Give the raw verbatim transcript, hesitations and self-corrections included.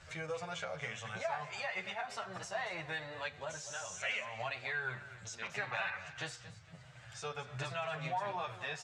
a few of those on the show occasionally. Yeah, so. yeah. If you have something to say, then like let us know. Say it. I want to hear. Speak your mind. Just. So the, the, the moral of this.